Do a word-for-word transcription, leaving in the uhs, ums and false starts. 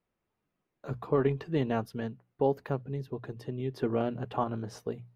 According to the announcement, both companies will continue to run autonomously.